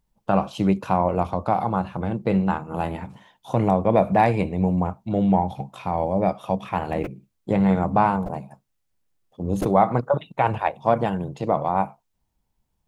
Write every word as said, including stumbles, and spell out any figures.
ตลอดชีวิตเขาแล้วเขาก็เอามาทำให้มันเป็นหนังอะไรเงี้ยครับคนเราก็แบบได้เห็นในมุมมองมุมมองของเขาว่าแบบเขาผ่านอะไรยังไงมาบ้างอะไรครับผมรู้สึกว่ามันก็เป็นการถ่ายทอดอย่างหนึ่งที่แบบว่า